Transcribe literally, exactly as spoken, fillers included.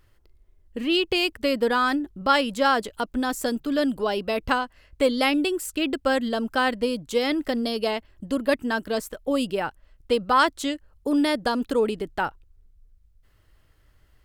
Retake दे दुरान, ब्हाई ज्हाज अपना संतुलन गोआई बैठा ते लैंडिंग स्किड पर लमका'रदे जयन कन्नै गै दुर्घटनाग्रस्त होई गेआ ते बाद इच उन्नै दम त्रोड़ी दित्ता।